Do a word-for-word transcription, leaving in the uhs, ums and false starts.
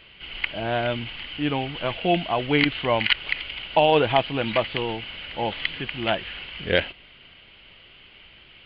um, you know, a home away from all the hustle and bustle of city life. Yeah.